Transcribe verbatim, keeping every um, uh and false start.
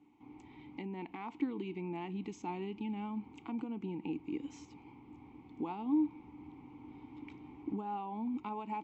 And then after leaving that, he decided, you know, I'm going to be an atheist. Well, well, I would have